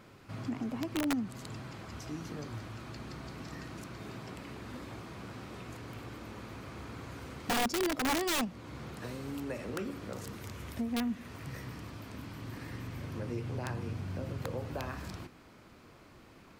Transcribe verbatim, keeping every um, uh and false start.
Nặng cả hết lưng. Chí chưa? Còn chín nữa còn mấy ngày? Anh nẹn mấy rồi. Thấy không? Mà đi không đa thì có chỗ không đa.